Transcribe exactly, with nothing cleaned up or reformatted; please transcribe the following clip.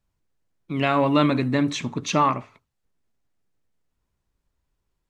لا والله ما قدمتش، ما كنتش اعرف.